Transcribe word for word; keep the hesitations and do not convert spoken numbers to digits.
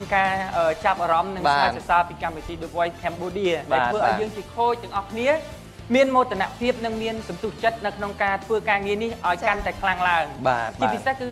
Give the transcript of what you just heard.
ca chạp ở rõm nâng xa xa vì cam bị được quay Cambodia để vừa ở dương chỉ khôi từng ọc nia miên mô tận nạp phiếp nâng miên sầm tụt chất nâng nông ca vừa ca nghe ní ở căn tại khlang làng chỉ vì sao cứ